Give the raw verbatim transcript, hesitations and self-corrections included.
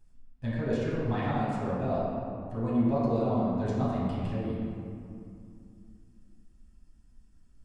Then cut a strip of my hide for a belt, for when you buckle it on, there's nothing can kill you.